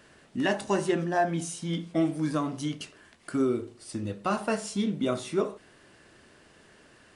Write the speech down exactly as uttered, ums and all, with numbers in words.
La troisième lame ici, on vous indique que ce n'est pas facile, bien sûr.